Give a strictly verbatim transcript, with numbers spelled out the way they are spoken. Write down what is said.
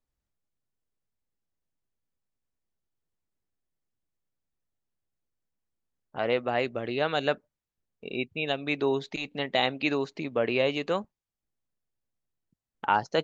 अरे भाई बढ़िया, मतलब इतनी लंबी दोस्ती, इतने टाइम की दोस्ती, बढ़िया है जी। तो आज तक